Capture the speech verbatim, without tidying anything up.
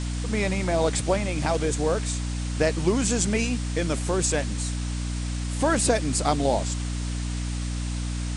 Send me an email explaining how this works that loses me in the first sentence. First sentence, I'm lost.